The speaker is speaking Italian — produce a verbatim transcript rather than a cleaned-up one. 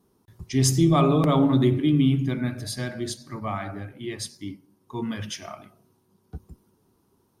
Gestiva allora uno dei primi Internet Service Provider (I S P) commerciali.